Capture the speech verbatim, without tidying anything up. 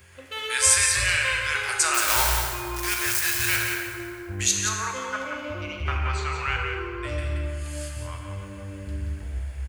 메시지를 늘 받잖아요. 그 메시지를 미션으로